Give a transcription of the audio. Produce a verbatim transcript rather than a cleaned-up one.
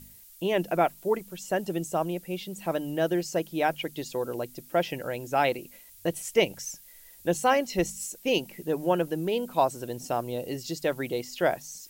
And about forty percent of insomnia patients have another psychiatric disorder like depression or anxiety. That stinks. Now, scientists think that one of the main causes of insomnia is just everyday stress.